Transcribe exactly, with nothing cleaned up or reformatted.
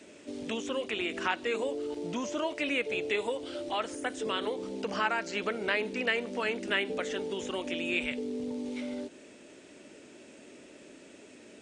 दूसरों के लिए खाते हो, दूसरों के लिए पीते हो, और सच मानो तुम्हारा जीवन निन्यानवे पॉइंट नौ परसेंट दूसरों के लिए है।